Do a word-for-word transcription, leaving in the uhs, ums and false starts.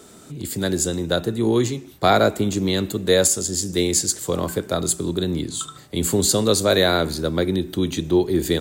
e finalizando em data de hoje, para atendimento dessas residências que foram afetadas pelo granizo. Em função das variáveis e da magnitude do evento